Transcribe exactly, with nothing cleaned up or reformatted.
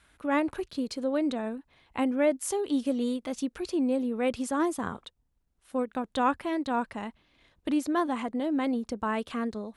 ran quickly to the window and read so eagerly that he pretty nearly read his eyes out, for it got darker and darker, but his mother had no money to buy a candle